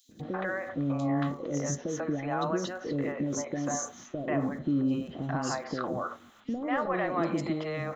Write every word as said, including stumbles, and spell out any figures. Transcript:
and as a sociologist, it makes sense that would be a high score. Now what I want you to do